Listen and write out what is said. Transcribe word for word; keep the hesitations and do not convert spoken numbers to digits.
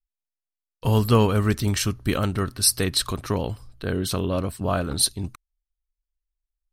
Although everything should be under the state's control, there is a lot of violence in